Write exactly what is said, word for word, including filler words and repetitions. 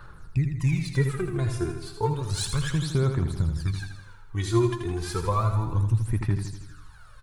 Did these different methods, under the special circumstances, result in the survival of the fittest?